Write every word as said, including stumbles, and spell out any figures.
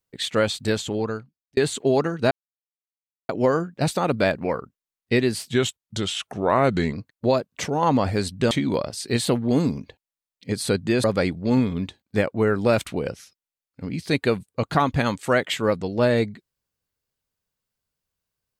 stress disorder. Disorder, that, that word, that's not a bad word. It is just describing what trauma has done to us. It's a wound. It's a dis of a wound that we're left with. And when you think of a compound fracture of the leg,